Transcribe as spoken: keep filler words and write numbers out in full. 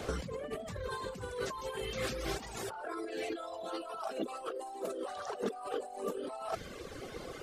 don't really know a lot about love, love, love, love, love.